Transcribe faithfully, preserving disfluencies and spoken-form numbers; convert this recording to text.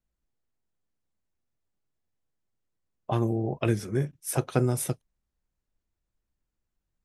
あの、あれですよね。魚さ、